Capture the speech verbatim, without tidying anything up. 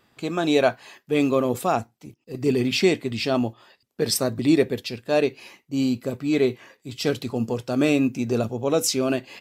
che maniera vengono fatti eh, delle ricerche, diciamo, per stabilire, per cercare di capire i certi comportamenti della popolazione